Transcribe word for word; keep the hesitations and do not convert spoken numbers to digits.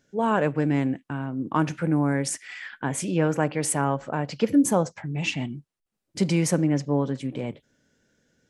lot of women, um, entrepreneurs, uh, C E Os like yourself, uh, to give themselves permission to do something as bold as you did?